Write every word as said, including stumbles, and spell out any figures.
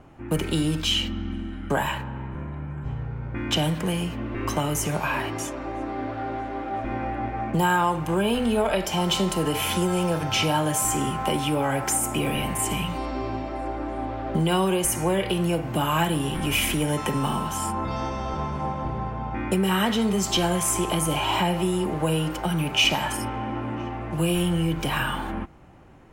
With each breath, gently close your eyes. Now bring your attention to the feeling of jealousy that you are experiencing. Notice where in your body you feel it the most. Imagine this jealousy as a heavy weight on your chest, weighing you down.